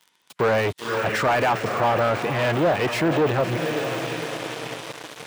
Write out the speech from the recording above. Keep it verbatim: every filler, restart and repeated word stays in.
spray. I tried out the product, and yeah, it sure did help me.